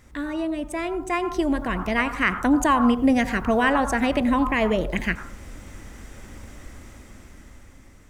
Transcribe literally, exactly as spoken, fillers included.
เอายังไงแจ้งแจ้งคิวมาก่อนก็ได้ค่ะต้องจองนิดนึงอะค่ะเพราะว่าเราจะให้เป็นห้อง ไพรเวท นะคะ